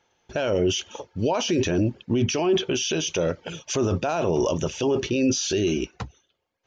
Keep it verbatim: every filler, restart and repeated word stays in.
Paris, Washington rejoined her sister for the Battle of the Philippine Sea.